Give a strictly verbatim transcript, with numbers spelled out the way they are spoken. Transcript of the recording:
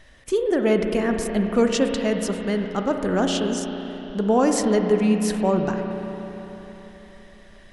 Seeing the red caps and kerchiefed heads of men above the rushes, the boys let the reeds fall back.